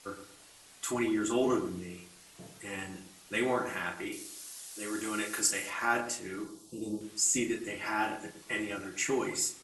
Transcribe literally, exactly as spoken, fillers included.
twenty years older than me, and they weren't happy. They were doing it because they had to. They didn't see that they had any other choice.